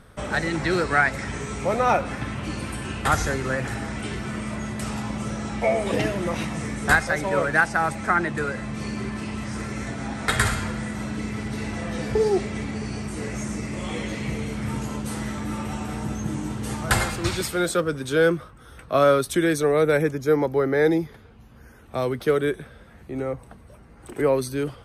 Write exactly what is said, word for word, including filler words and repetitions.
I didn't do it right. Why not? I'll show you later. Oh, hell no. That's, That's how you hard. do it. That's how I was trying to do it. Woo. Right, so we just finished up at the gym. Uh, it was two days in a row that I hit the gym with my boy Manny. Uh, we killed it, you know. We always do.